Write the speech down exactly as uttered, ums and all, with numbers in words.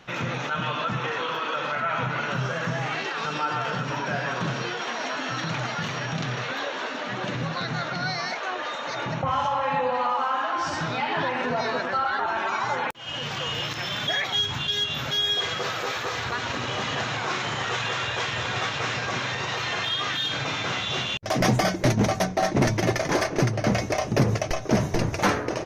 ನಮ್ಮ ಭಕ್ತಿ ತೋರುವಂಥ ಪ್ರಣಾಮಗಳನ್ನು ನಮ್ಮ ಮಾತನ್ನು ಮುಕ್ತಾಯ.